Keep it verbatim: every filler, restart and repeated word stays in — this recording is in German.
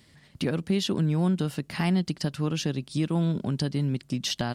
Die Europäische Union dürfe keine diktatorische Regierung unter den Mitgliedstaaten